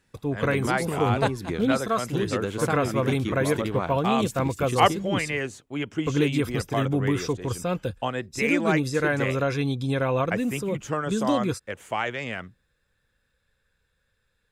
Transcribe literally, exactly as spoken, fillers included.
что украинский фонд не срослись. Как раз во время проверки пополнения там оказался Гусев. Поглядев на стрельбу бывшего курсанта, Серега, невзирая на возражения генерала Ордынцева, без долгих